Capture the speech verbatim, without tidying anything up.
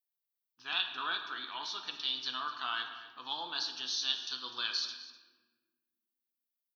That directory also contains an archive of all messages sent to the list.